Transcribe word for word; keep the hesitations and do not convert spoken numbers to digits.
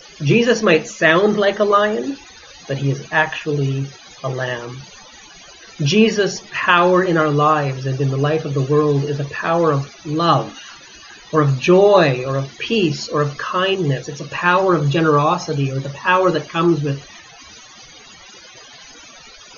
Jesus might sound like a lion, but he is actually a lamb. Jesus' power in our lives and in the life of the world is a power of love, or of joy, or of peace, or of kindness. It's a power of generosity, or the power that comes with